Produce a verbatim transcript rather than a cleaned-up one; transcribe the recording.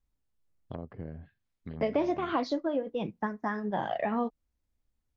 OK，明对，但是它白。还是会有点脏脏的，然后